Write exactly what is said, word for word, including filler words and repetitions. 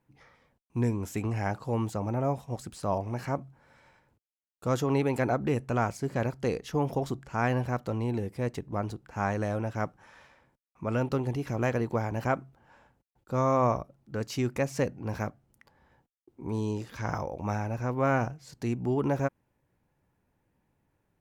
หนึ่งสิงหาคมสองพันห้าร้อยหกสิบสองนะครับก็ช่วงนี้เป็นการอัปเดตตลาดซื้อขายนักเตะช่วงโค้งสุดท้ายนะครับตอนนี้เหลือแค่เจ็ดวันสุดท้ายแล้วนะครับมาเริ่มต้นกันที่ข่าวแรกกันดีกว่านะครับก็ The Chill Gazette นะครับมีข่าวออกมานะครับว่าสตีฟบูธนะครับ